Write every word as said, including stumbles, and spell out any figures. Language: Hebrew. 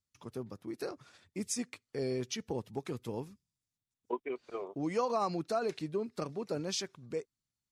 כותב בטוויטר. איציק צ'יפרוט, בוקר טוב. בוקר טוב. הוא יו"ר העמותה לקידום תרבות הנשק